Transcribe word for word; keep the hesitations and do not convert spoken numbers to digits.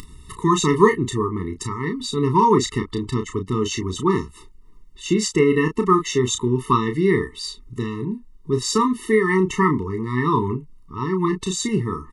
Of course, I've written to her many times, and have always kept in touch with those she was with. She stayed at the Berkshire School five years. Then, with some fear and trembling, I own, I went to see her.